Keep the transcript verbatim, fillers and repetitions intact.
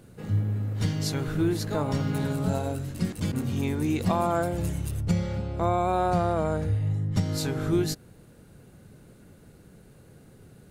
So who's gonna love? And here we are, are. So who's